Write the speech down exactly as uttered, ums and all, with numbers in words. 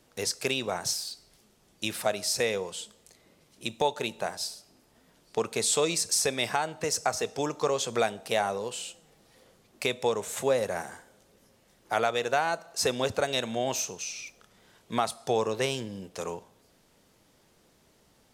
escribas y fariseos, hipócritas, porque sois semejantes a sepulcros blanqueados, que por fuera a la verdad se muestran hermosos, mas por dentro